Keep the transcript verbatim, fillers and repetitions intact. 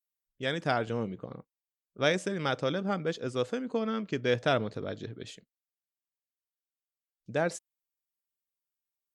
یعنی ترجمه میکنم و یه سری مطالب هم بهش اضافه میکنم که بهتر متوجه بشیم. در